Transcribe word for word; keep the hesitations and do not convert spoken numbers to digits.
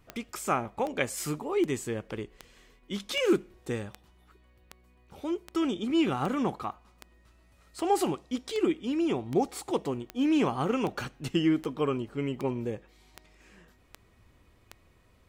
ピクサー今回すごいですよ。やっぱり生きるって本当に意味があるのか、そもそも生きる意味を持つことに意味はあるのかっていうところに踏み込んで、